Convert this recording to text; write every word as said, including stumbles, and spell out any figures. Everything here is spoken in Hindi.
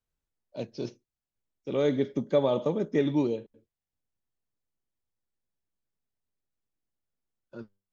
अच्छा, चलो एक तुक्का मारता हूँ मैं, तेलुगु है।